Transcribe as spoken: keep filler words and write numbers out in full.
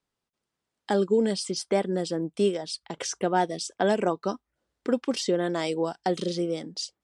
Algunes cisternes antigues excavades a la roca proporcionen aigua als residents.